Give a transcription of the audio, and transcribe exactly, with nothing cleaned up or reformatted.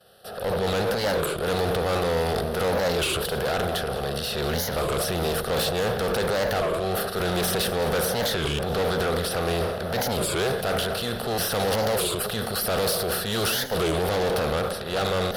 Od momentu, jak remontowano drogę, jeszcze wtedy Armii Czerwonej, dzisiaj ulicy Waglocyjnej w Krośnie, do tego etapu, w którym jesteśmy obecnie, czyli budowy drogi w samej Bytnicy. Także kilku samorządowców, kilku starostów już podejmowało temat. Ja mam